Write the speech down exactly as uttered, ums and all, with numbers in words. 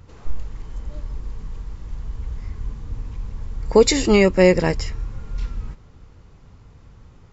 хочешь в нее поиграть